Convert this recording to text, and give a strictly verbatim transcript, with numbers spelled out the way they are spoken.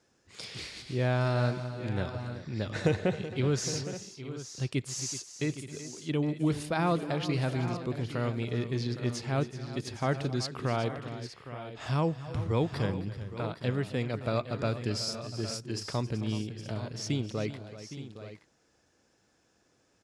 Yeah, no, no. It was, it was like it's, it, you know, without actually having this book in front of me, it, it's just, it's how, it's hard to describe how broken uh, everything about about this this this company uh, seemed like.